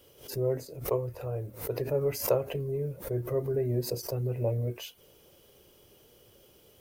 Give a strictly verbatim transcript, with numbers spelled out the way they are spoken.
its words up over time, but if I were starting new, I would probably use a standard language.